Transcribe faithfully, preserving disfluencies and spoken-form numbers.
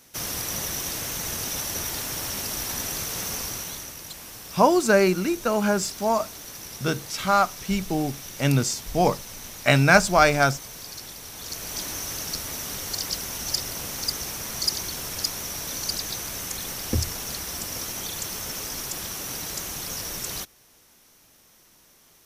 Jose Lito has fought the top people in the sport, and that's why he has